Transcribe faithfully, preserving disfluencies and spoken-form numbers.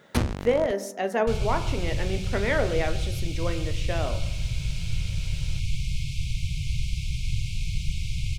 This, as I was watching it, I mean, primarily I was just enjoying the show.